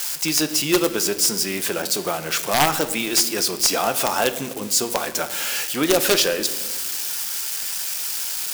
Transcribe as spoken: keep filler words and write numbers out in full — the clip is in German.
diese Tiere? Besitzen sie vielleicht sogar eine Sprache? Wie ist ihr Sozialverhalten und so weiter? Julia Fischer ist